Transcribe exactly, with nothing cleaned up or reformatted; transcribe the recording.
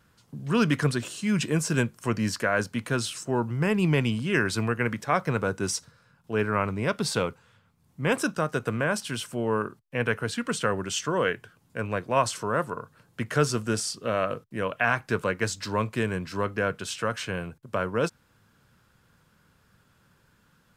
really becomes a huge incident for these guys because for many, many years, and we're going to be talking about this later on in the episode, Manson thought that the masters for Antichrist Superstar were destroyed and like lost forever because of this, uh, you know, act of, I guess, drunken and drugged out destruction by Res.